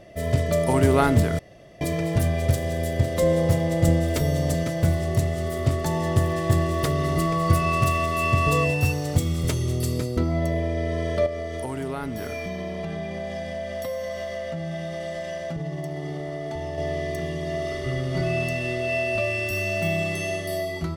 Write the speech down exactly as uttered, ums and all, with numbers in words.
Oleolander. Oleolander.